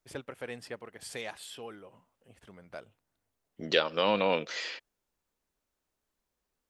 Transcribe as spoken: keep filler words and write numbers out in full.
es el preferencia porque sea solo instrumental. Ya, no, no.